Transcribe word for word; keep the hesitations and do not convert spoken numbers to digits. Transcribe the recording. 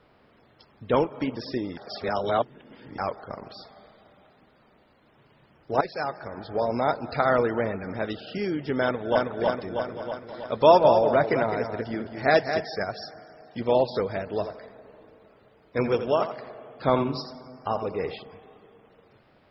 Don't be deceived about outcomes. Life's outcomes, while not entirely random, have a huge amount of luck to them. Above all, recognize that if you've had success, you've also had luck. And with luck comes obligation.